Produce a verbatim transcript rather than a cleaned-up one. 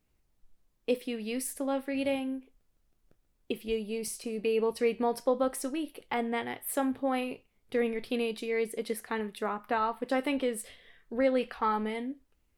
if you used to love reading, if you used to be able to read multiple books a week, and then at some point during your teenage years, it just kind of dropped off, which I think is really common.